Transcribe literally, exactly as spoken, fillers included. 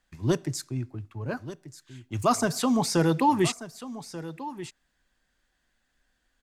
липецької культури. І, власне, в цьому середовищі, в цьому середовищі